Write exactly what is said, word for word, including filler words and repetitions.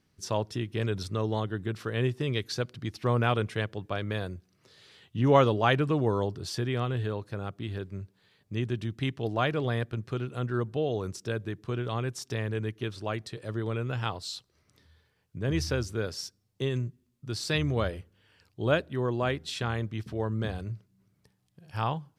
Salty again, it is no longer good for anything except to be thrown out and trampled by men. You are the light of the world. A city on a hill cannot be hidden. Neither do people light a lamp and put it under a bowl. Instead, they put it on its stand, and it gives light to everyone in the house. And then he says this, in the same way, let your light shine before men. How?